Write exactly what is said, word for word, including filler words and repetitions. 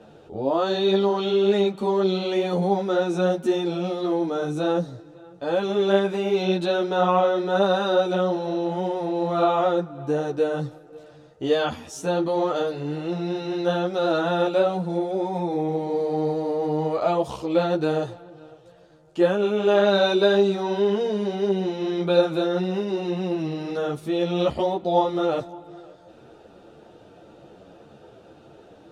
ويل لكل همزة لمزة الذي جمع مالا وعدده يحسب أن ماله أخلده كلا لينبذن في الحطمة